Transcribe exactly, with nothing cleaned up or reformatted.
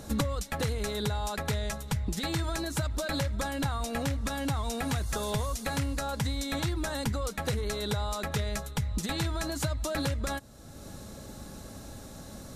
गोते लाके जीवन सफल बनाऊं बनाऊं मैं तो गंगा जी मैं गोते लाके जीवन सफल बन